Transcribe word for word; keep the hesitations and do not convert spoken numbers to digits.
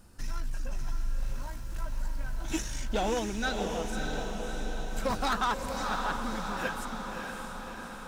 Ya oğlum ne korkarsın ya?